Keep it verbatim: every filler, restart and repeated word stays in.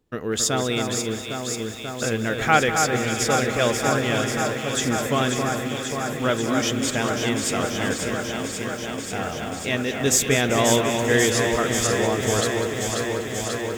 We're selling uh, narcotics in Southern California to fund revolutions down in South America. Uh, and it, this spanned all various departments of law enforcement.